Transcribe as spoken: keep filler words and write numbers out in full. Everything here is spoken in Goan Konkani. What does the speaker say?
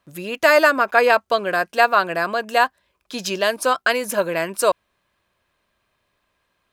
वीट आयला म्हाका ह्या पंगडांतल्या वांगड्यांमदल्या किजिलांचो आनी झगड्यांचो.